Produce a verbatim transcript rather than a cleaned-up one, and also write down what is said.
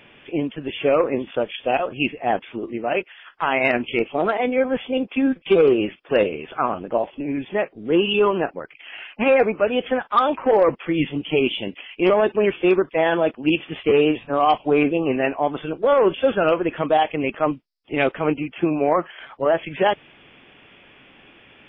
into the show in such style. He's absolutely right. I am Jay Plummer, and you're listening to Jay's Plays on the Golf News Net Radio Network. Hey, everybody, it's an encore presentation. You know, like when your favorite band, like, leaves the stage, and they're off waving, and then all of a sudden, whoa, the show's not over, they come back and they come, you know, come and do two more. Well, that's exactly